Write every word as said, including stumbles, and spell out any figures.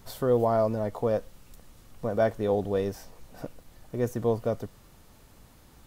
for a while, and then I quit. Went back to the old ways. I guess they both got their